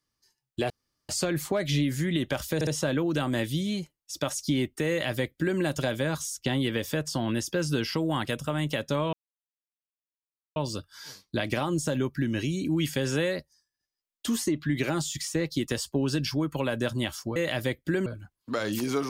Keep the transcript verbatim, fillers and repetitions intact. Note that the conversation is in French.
La seule fois que j'ai vu les Parfaits Salauds dans ma vie, c'est parce qu'il était avec Plume la Traverse quand il avait fait son espèce de show en quatre-vingt-quatorze, La Grande Saloplumerie, où il faisait tous ses plus grands succès qui étaient supposés de jouer pour la dernière fois avec Plume. Ben, il les a